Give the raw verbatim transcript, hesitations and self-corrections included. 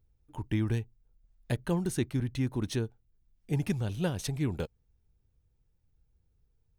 കുട്ടിയുടെ അക്കൗണ്ട് സെക്യൂരിറ്റിയെക്കുറിച്ച് എനിക്ക് നല്ല ആശങ്കയുണ്ട്.